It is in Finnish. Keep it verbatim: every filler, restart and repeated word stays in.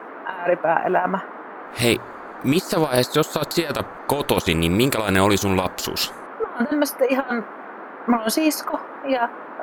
ääripääelämä. Hei, missä vaiheessa, jos sä oot sieltä kotoisin, niin minkälainen oli sun lapsuus? Mä oon tämmöstä ihan, mä oon sisko ja